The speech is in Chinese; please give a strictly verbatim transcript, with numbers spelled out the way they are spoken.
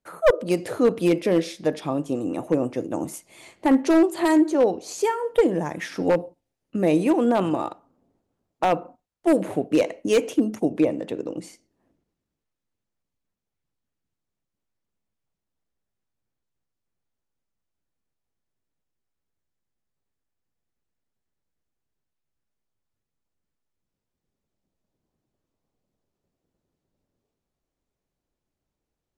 特别特别正式的场景里面会用这个东西，但中餐就相对来说没有那么呃不普遍，也挺普遍的这个东西。